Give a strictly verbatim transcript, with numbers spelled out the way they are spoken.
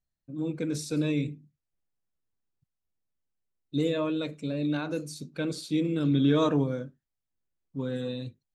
ممكن الصينية. ليه أقول لك؟ لأن عدد سكان الصين مليار و... و...